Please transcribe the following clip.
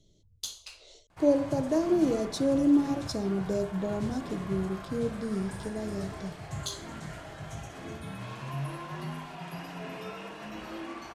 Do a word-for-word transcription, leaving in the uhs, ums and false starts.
Pol pa dano i Acholi maro camo dek boo ma kiguro ki odii ki layata.